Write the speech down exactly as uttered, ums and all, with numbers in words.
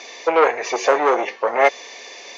Solo es necesario disponer